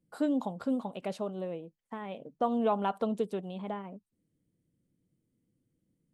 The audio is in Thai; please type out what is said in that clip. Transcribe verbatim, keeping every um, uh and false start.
ครึ่งของครึ่งของเอกชนเลยใช่ต้องยอมรับตรงจุดๆนี้ให้ได้